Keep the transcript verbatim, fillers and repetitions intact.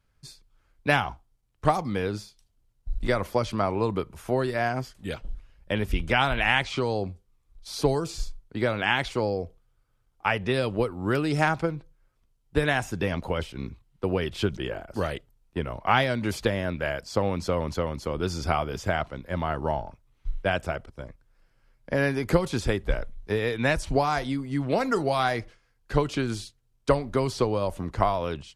Now, problem is you got to flesh them out a little bit before you ask. Yeah. And if you got an actual source, you got an actual idea of what really happened, then ask the damn question the way it should be asked. Right. You know, I understand that so-and-so and so-and-so, this is how this happened. Am I wrong? That type of thing. And the coaches hate that. And that's why you, you wonder why coaches don't go so well from college